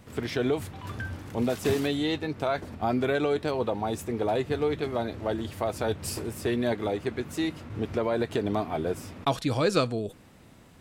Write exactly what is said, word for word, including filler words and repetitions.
Frische Luft. Und da sehen wir jeden Tag andere Leute oder meistens gleiche Leute, weil ich fahre seit zehn Jahren gleiche Bezirk. Mittlerweile kennen wir alles. Auch die Häuser, wo